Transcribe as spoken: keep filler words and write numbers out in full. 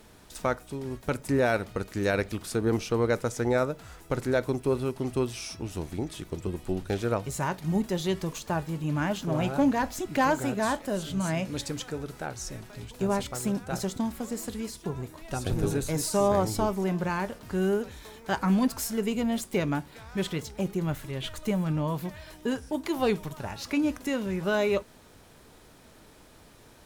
de facto, partilhar, partilhar aquilo que sabemos sobre a gata assanhada, partilhar com, todo, com todos os ouvintes e com todo o público em geral. Exato, muita gente a gostar de animais, claro. Não é? E com gatos em casa e gatas, sim, não é? Sim. Mas temos que alertar sempre. Temos que Eu acho que sim, alertar. Vocês estão a fazer serviço público. Estamos a fazer serviço. É só, só de lembrar que há muito que se lhe diga neste tema. Meus queridos, é tema fresco, tema novo. O que veio por trás? Quem é que teve a ideia?